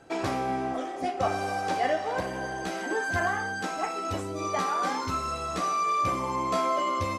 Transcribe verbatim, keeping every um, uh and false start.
어느새껏 여러분 많은 사랑 부탁드리겠습니다.